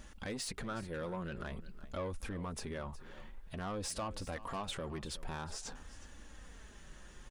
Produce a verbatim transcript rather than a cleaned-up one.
I used to come out here alone at night, oh, three months ago, and I always stopped at that crossroad we just passed.